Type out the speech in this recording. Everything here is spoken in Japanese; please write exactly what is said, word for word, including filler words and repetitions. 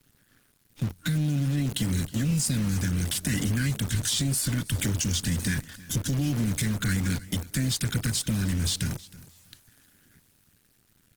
発汗の無電気はよんせんまでは来ていないと確信すると強調していて、国防部の見解が一転した形となりました。